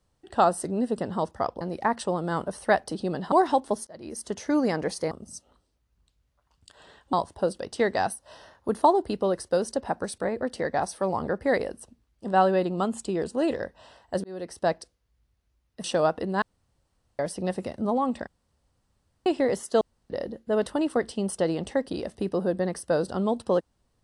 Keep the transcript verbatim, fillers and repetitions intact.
cause significant health problems and the actual amount of threat to human health. More helpful studies to truly understand health posed by tear gas would follow people exposed to pepper spray or tear gas for longer periods, evaluating months to years later, as we would expect to show up in that are significant in the long term. Here is still limited, though a twenty fourteen study in Turkey of people who had been exposed on multiple